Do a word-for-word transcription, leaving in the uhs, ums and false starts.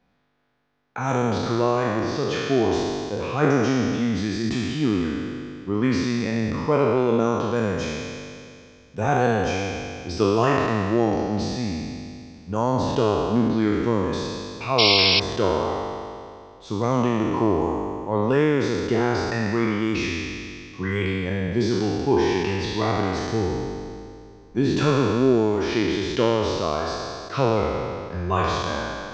Atoms collide with such force that hydrogen fuses into helium, releasing an incredible amount of energy. That energy is the light and warmth we see, non-stop nuclear furnace powering the star. Surrounding the core are layers of gas and radiation, creating an invisible push against gravity's pull. This tug of war shapes the star's size, color, and lifespan.